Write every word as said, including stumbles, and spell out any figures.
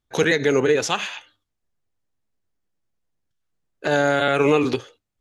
كوريا الجنوبية صح؟ آه رونالدو.